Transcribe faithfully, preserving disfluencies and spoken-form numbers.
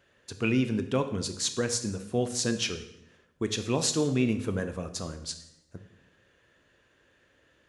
to believe in the dogmas expressed in the fourth century, which have lost all meaning for men of our times.